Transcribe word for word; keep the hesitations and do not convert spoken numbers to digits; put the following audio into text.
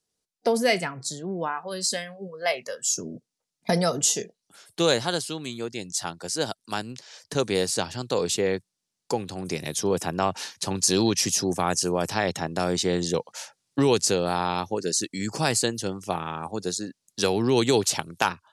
都是在讲植物啊或者生物类的书，很有趣。对，它的书名有点长，可是蛮特别的是好像都有一些共通点的，除了谈到从植物去出发之外，他也谈到一些柔弱者啊，或者是愉快生存法啊，或者是柔弱又强大